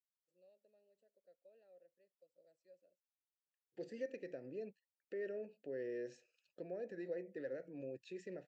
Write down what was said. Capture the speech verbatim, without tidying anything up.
No toman mucha Coca-Cola o refrescos o gaseosas. Pues fíjate que también, pero pues como te digo, hay de verdad muchísima